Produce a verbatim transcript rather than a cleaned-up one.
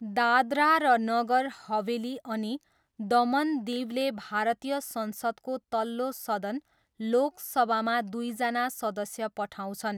दादरा र नगर हवेली अनि दमन दीवले भारतीय संसदको तल्लो सदन लोक सभामा दुईजना सदस्य पठाउँछन्।